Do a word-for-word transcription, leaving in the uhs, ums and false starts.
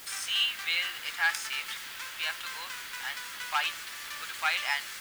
see where it has saved. We have to go and file, go to file and